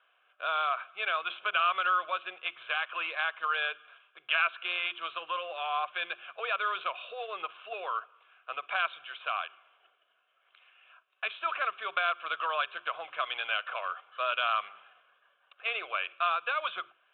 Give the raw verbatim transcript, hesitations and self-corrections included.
Uh, you know, the speedometer wasn't exactly accurate. The gas gauge was a little off. And, oh yeah, there was a hole in the floor on the passenger side. I still kind of feel bad for the girl I took to homecoming in that car. But um, anyway, uh, that was a